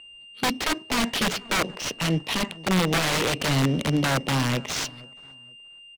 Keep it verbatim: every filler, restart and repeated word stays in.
He took back his books and packed them away again in their bags.